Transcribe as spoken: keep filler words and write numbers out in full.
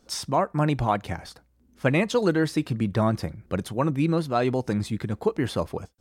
Smart Money Podcast. Financial literacy can be daunting, but it's one of the most valuable things you can equip yourself with.